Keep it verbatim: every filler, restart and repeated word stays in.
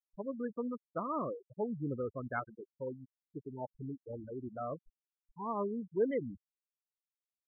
Probably from the start. The whole universe undoubtedly saw you skipping off to meet your lady love. Ah, these women.